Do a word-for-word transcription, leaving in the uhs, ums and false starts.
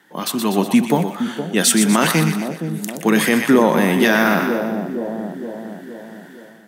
a su logotipo y a su imagen. Por ejemplo, eh, ya